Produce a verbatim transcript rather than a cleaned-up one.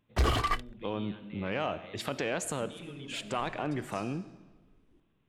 Und naja, ich fand der erste hat stark angefangen,